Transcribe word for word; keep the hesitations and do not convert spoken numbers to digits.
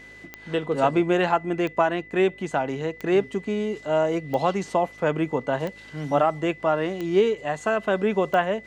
बिल्कुल। अभी मेरे हाथ में देख पा रहे हैं क्रेप की साड़ी है। क्रेप चूंकि एक बहुत ही सॉफ्ट फैब्रिक होता है और आप देख पा रहे हैं ये ऐसा फैब्रिक होता है